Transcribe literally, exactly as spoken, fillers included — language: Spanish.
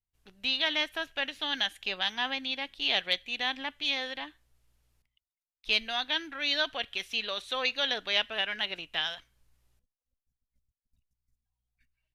Dígale a estas personas que van a venir aquí a retirar la piedra que no hagan ruido porque si los oigo les voy a pegar una gritada.